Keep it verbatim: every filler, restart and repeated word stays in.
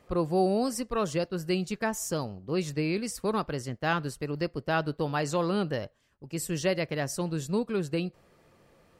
aprovou onze projetos de indicação. Dois deles foram apresentados pelo deputado Tomás Holanda, o que sugere a criação dos núcleos de